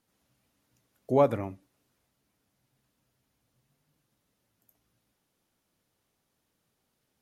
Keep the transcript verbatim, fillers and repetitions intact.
Cuadro